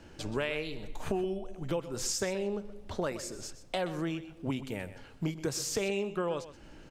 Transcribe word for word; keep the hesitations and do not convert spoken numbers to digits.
Ray and the crew, we go to the same places every weekend, meet the same girls.